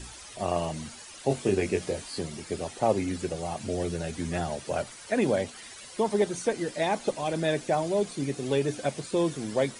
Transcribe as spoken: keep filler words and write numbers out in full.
Um, hopefully they get that soon, because I'll probably use it a lot more than I do now. But anyway, don't forget to set your app to automatic download so you get the latest episodes right